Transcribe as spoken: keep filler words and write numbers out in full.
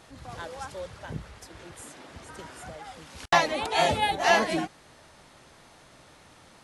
are restored back to its state.